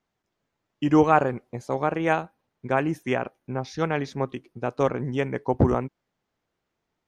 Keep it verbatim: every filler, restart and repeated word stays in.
Hirugarren ezaugarria, galiziar nazionalismotik datorren jende kopuru handia da.